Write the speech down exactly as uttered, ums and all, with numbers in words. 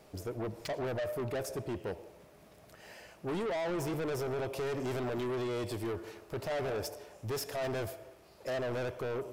that whereby food gets to people. Were you always, even as a little kid, even when you were the age of your protagonist, this kind of analytical,